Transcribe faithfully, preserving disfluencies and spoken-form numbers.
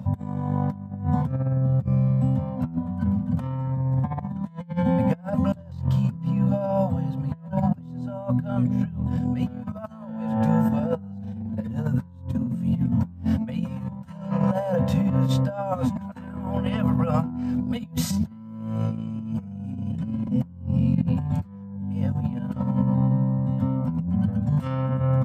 May God bless and keep you always. May your wishes all come true. May you always do for others and let others do for you. May you build latitude, stars don't ever run. May you stay ever young.